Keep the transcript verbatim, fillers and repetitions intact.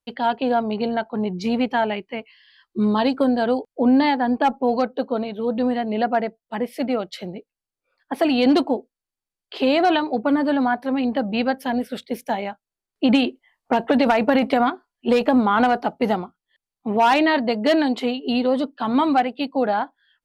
ఏకాకిగా మిగిలిన కొన్ని జీవితాలైతే మరికొందరు ఉన్నదంతా పోగొట్టుకొని రోడ్డు మీద నిలబడే పరిస్థితి వచ్చింది. అసలు ఎందుకు? కేవలం ఉపనదులు మాత్రమే ఇంత బీభత్సాన్ని సృష్టిస్తాయా? ఇది ప్రకృతి వైపరీత్యమా లేక మానవ తప్పిదమా? వాయనాడ్ దగ్గర నుంచి ఈ రోజు ఖమ్మం వరకు కూడా